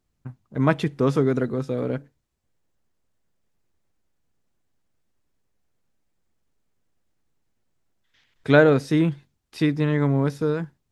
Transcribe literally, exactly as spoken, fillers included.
Es más chistoso que otra cosa ahora. Claro, sí, sí, tiene como eso.